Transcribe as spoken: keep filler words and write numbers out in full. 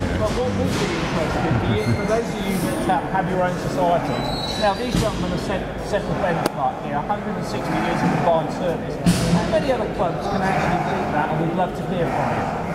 But what would be interesting for you, for those of you that have your own societies, now these gentlemen have set, set the benchmark here, one hundred sixty years of combined service. How many other clubs can actually beat that, and we'd love to hear from you.